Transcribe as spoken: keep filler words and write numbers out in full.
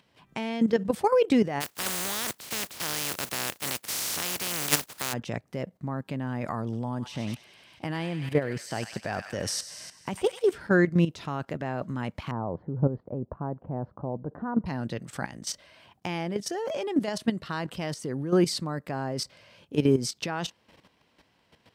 And uh, before we do that, I want to tell you about an exciting new project that Mark and I are launching, and I am very psyched about this. I think you've heard me talk about my pals who host a podcast called The Compound and Friends, and it's a, an investment podcast. They're really smart guys. It is Josh